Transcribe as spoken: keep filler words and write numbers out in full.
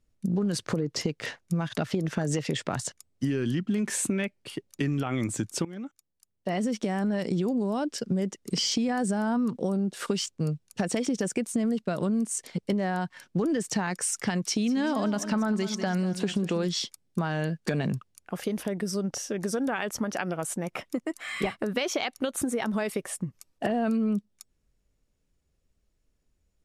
Bundespolitik. Macht auf jeden Fall sehr viel Spaß. Ihr Lieblingssnack in langen Sitzungen? Da esse ich gerne Joghurt mit Chiasamen und Früchten. Tatsächlich, das gibt es nämlich bei uns in der Bundestagskantine und das kann man sich dann zwischendurch mal gönnen. Auf jeden Fall gesund, gesünder als manch anderer Snack. Ja. Welche App nutzen Sie am häufigsten? Ähm,